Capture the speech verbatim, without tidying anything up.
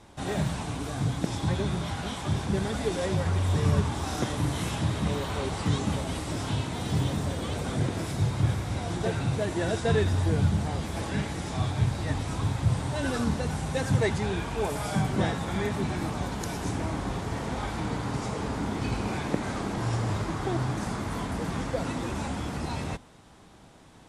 Yeah, yeah. I don't know. There might be a way where I could say like um O two. That, that, yeah, that, that is true. Um, yeah. And then that's that's what I do in course. Right. I'm able to